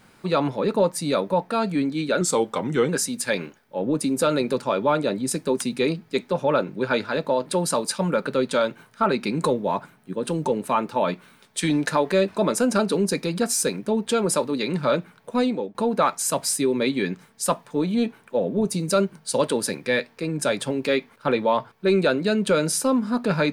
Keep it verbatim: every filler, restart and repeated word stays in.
任何一個自由國家願意忍受咁樣嘅事情。俄烏戰爭令到台灣人意識到自己亦都可能會係下一個遭受侵略嘅對象。克里警告話，如果中共犯台，全球嘅國民生產總值嘅一成都將會受到影響，規模高達十兆美元，十倍於俄烏戰爭所造成嘅經濟衝擊。克里話，令人印象深刻嘅係